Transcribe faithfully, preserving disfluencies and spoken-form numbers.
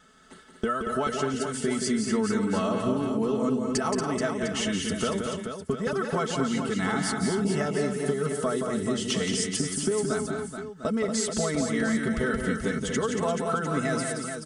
There are questions facing Jordan Love, who will undoubtedly have big shoes to fill. But the other question we can ask, will he have a fair fight in his chase to fill them? Let me explain here and compare a few things. Jordan Love currently has